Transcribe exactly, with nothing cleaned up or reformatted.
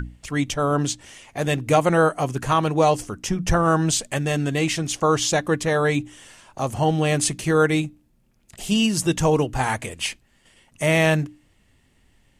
three terms, and then governor of the Commonwealth for two terms, and then the nation's first secretary of Homeland Security. He's the total package. And